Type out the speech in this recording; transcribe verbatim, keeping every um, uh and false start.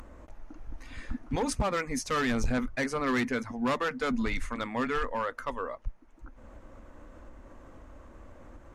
Most modern historians have exonerated Robert Dudley from the murder or a cover-up.